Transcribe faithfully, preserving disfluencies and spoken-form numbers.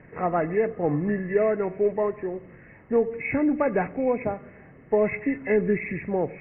travailler pour milliards dans la convention. Donc, ça nous pas d'accord ça, parce que l'investissement